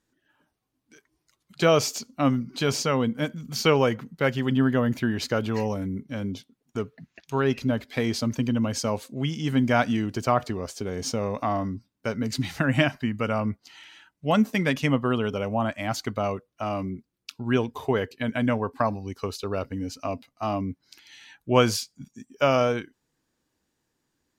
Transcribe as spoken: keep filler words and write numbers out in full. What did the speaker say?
Just, um, just so, in, so like Becky, when you were going through your schedule and, and the breakneck pace, I'm thinking to myself, we even got you to talk to us today. So, um, that makes me very happy. But, um, one thing that came up earlier that I want to ask about, um, real quick, and I know we're probably close to wrapping this up, um, was, uh,